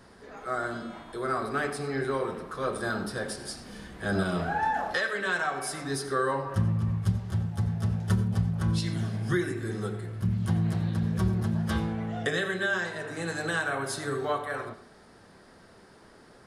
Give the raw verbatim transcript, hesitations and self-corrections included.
Um, when I was nineteen years old at the clubs down in Texas, and um, every night I would see this girl. She was really good looking. And every night, at the end of the night, I would see her walk out of the